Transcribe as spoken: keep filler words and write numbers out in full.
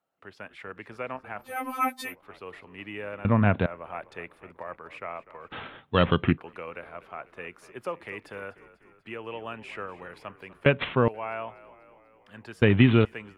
percent sure because I don't have to have a hot take for social media, and I don't have to have a hot take for the barber shop or wherever people go to have hot takes. It's okay to be a little unsure where something fits for a while and to say these are the things